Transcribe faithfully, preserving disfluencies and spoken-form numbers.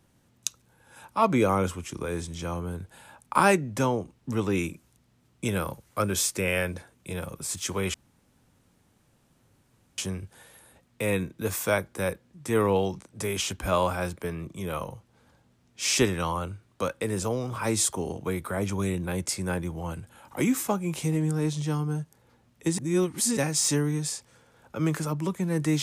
I'll be honest with you, ladies and gentlemen. I don't really, you know, understand, you know, the situation and the fact that dear old Dave Chappelle has been, you know, shitted on, but in his own high school where he graduated in nineteen ninety-one. Are you fucking kidding me, ladies and gentlemen? Is it, is it that serious? I mean, because I'm looking at Dave